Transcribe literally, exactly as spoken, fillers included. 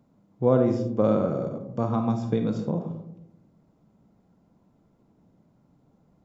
What is bah- Bahamas famous for?